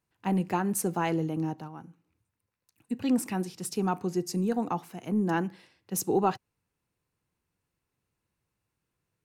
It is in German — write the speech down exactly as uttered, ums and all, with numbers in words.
eine ganze Weile länger dauern. Übrigens kann sich das Thema Positionierung auch verändern. Das beobachten